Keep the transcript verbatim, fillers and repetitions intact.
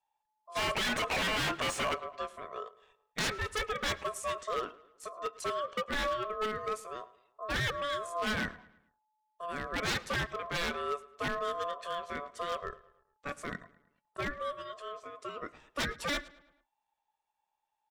So we can play this out differently. If you take it back and C T, so the two people in the room listening, that means no. You know, what I'm talking about is, don't leave any dreams on the table. That's all. Don't leave any dreams on the table. Don't touch